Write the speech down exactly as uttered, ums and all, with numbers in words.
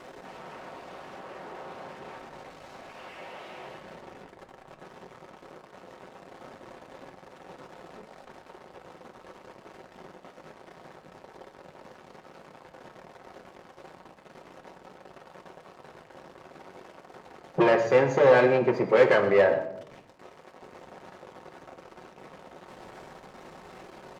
La esencia de alguien que sí puede cambiar.